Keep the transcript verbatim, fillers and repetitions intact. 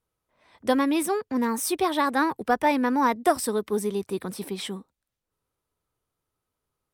Dans ma maison, on a un super jardin où papa et maman adorent se reposer l'été quand il fait chaud.